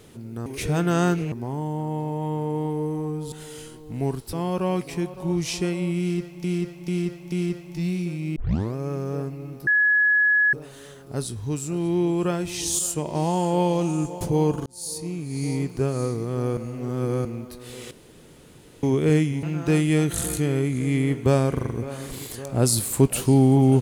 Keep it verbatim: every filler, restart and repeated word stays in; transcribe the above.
کنند ماز مرتا را که گوشه ای دید دید دید دیدند از حضورش سؤال پرسیدند ای بنده خیبر از فتوح